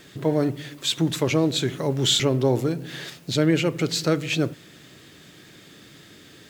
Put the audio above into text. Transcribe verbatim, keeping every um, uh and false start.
Powołań współtworzących obóz rządowy zamierza przedstawić na